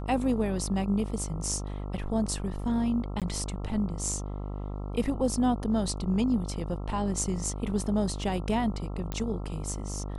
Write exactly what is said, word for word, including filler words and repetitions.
Everywhere was magnificence, at once refined and stupendous. If it was not the most diminutive of palaces, it was the most gigantic of jewel cases.